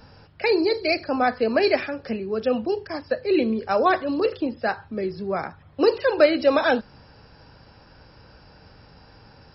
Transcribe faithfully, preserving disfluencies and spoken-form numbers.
kan yadda ya kamata ya mai da hankali wajen bunkasa ilimi a wa'adin mulkinsa mai zuwa. Mun tambayi jama'an